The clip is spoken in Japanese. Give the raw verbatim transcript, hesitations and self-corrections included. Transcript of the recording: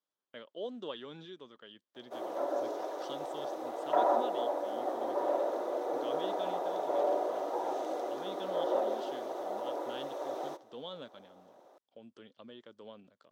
なんか温度はよんじゅうどとか言ってるけど、なんか乾燥して砂漠まで行ってインフレだから、なんかアメリカにいたことが結構あって、アメリカのオハイオ州のさ内陸ほんとど真ん中にあるの。本当にアメリカど真ん中。